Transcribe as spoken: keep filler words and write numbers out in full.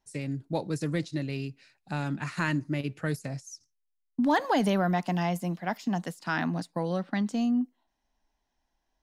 in what was originally um, a handmade process. One way they were mechanizing production at this time was roller printing.